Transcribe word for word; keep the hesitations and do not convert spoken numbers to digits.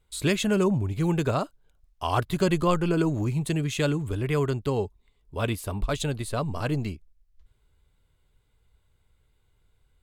విశ్లేషణలో మునిగి ఉండగా, ఆర్థిక రికార్డులలో ఊహించని విషయాలు వెల్లడి అవడంతో వారి సంభాషణ దిశ మారింది.